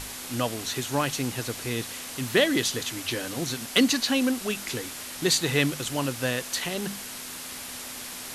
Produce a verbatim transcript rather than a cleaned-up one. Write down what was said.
novels. His writing has appeared in various literary journals and Entertainment Weekly listed him as one of their ten